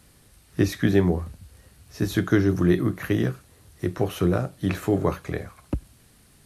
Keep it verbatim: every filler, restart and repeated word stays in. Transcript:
Excusez-moi, c'est ce que je voulais écrire, et pour cela il faut voir clair.